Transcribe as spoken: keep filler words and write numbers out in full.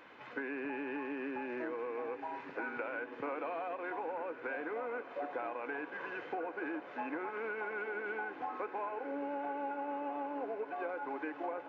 Laisse la rêve car les nuits sont épineux. Trois roues bientôt décoiffées.